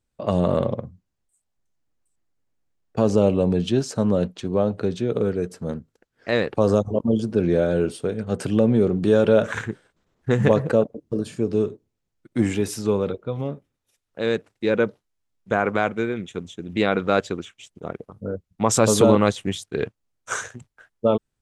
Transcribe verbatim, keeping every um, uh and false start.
Aa, pazarlamacı, sanatçı, bankacı, öğretmen. Evet. Pazarlamacıdır ya Ersoy. Hatırlamıyorum. Bir ara bakkalda çalışıyordu ücretsiz olarak ama Evet, bir ara berberde de mi çalışıyordu? Bir yerde daha çalışmıştı galiba. evet. Masaj Pazar, salonu açmıştı.